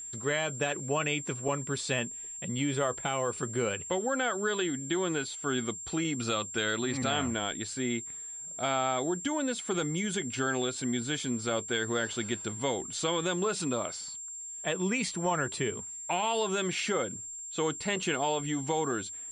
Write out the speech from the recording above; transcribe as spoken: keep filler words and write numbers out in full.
grab that one-eighth of one percent and use our power for good. But we're not really doing this for the plebes out there. At least no. I'm not. You see, uh, we're doing this for the music journalists and musicians out there who actually get to vote. Some of them listen to us. At least one or two. All of them should. So attention, all of you voters.